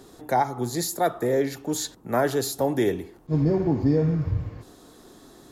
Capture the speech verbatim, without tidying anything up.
cargos estratégicos na gestão dele. No meu governo,